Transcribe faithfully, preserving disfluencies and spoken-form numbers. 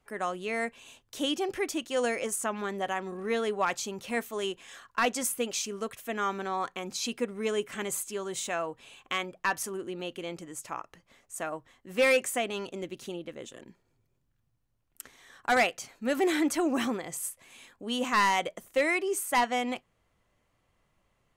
all year. Kate in particular is someone that I'm really watching carefully. I just think she looked phenomenal and she could really kind of steal the show and absolutely make it into this top. So very exciting in the bikini division. All right, moving on to wellness. We had thirty-seven